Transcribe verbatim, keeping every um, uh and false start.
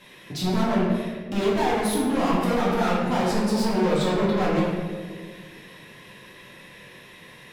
其实他们迭代的速度好像非常非常快，甚至是我有时候会突然间